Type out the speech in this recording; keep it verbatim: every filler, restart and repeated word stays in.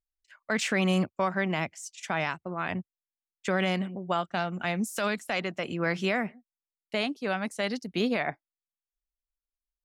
or training for her next triathlon. Jordan, welcome. I am so excited that you are here. Thank you. I'm excited to be here.